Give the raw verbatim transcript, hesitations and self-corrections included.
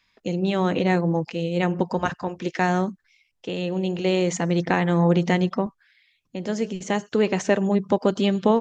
El mío era como que era un poco más complicado que un inglés americano o británico. Entonces quizás tuve que hacer muy poco tiempo